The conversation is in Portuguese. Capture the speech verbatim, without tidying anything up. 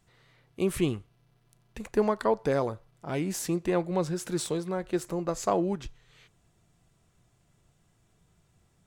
Enfim, tem que ter uma cautela. Aí sim tem algumas restrições na questão da saúde.